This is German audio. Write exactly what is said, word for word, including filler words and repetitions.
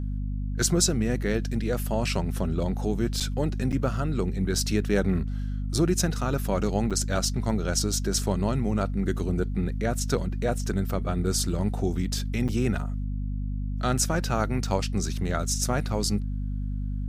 Es müsse mehr Geld in die Erforschung von Long-Covid und in die Behandlung investiert werden, so die zentrale Forderung des ersten Kongresses des vor neun Monaten gegründeten Ärzte- und Ärztinnenverbandes Long-Covid in Jena. An zwei Tagen tauschten sich mehr als zweitausend